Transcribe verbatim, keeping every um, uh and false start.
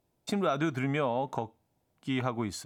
지금 라디오 들으며 걷기 하고 있어요.